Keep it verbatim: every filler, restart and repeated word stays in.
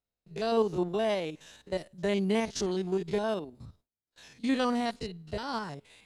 go the way that they naturally would go. You don't have to die